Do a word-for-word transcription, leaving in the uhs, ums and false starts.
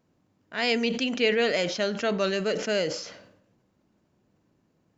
I am meeting Terrell at Central Boulevard first